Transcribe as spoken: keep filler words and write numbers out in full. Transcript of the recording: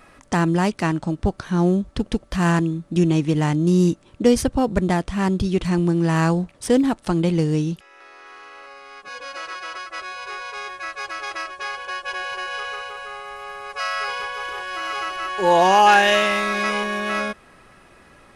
ตามรายการของพวกเฮาทุกๆทานอยู่ในเวลานี้โดยเฉพาะบรรดาทานที่อยู่ทางเมืองลาวเชิญรับฟังได้เลยโอ้ย